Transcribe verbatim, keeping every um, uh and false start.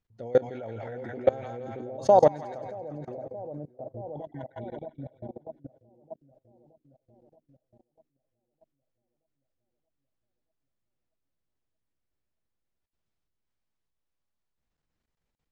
التوابل أو الحاجات دي كلّها بتبقى صعبة إن أنت